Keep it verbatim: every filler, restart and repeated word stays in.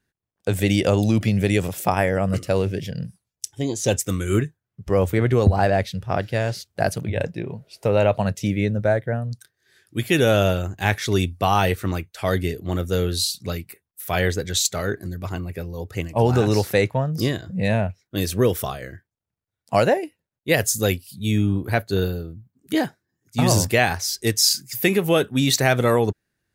a video, a looping video of a fire on the television. I think it sets the mood. Bro, if we ever do a live action podcast, that's what we got to do. Just throw that up on a T V in the background. We could uh, actually buy from like Target one of those like fires that just start and they're behind like a little pane of glass. Oh, the little fake ones? Yeah. Yeah. I mean, it's real fire. Are they? Yeah, it's like you have to, yeah, it uses oh. gas. It's, think of what we used to have at our old